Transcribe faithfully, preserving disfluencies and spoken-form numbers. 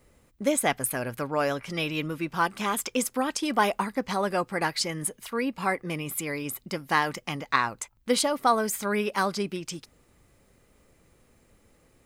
This episode of the Royal Canadian Movie Podcast is brought to you by Archipelago Productions' three-part miniseries, Devout and Out. The show follows three L G B T Q